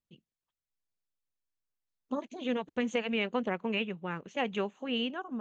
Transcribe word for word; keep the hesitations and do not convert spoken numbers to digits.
Sí. Porque yo no pensé que me iba a encontrar con ellos, Juan. O sea, yo fui normal.